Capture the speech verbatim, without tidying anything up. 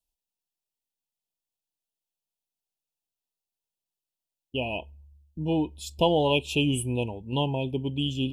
Ya bu tam olarak şey yüzünden oldu. Normalde bu D J'lik